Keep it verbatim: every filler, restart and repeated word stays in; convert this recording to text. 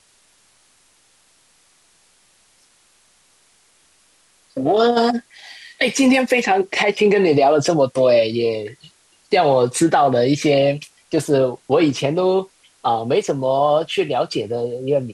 我哎，今天非常开心跟你聊了这么多，哎，也让我知道了一些，就是我以前都啊、没怎么去了解的一个